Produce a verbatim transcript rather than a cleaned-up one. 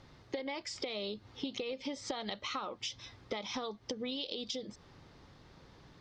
The next day, he gave his son a pouch that held three ancient